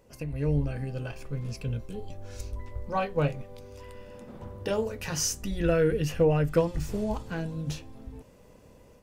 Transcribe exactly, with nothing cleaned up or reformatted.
I think we all know who the left wing is going to be. Right wing. Del Castillo is who I've gone for, and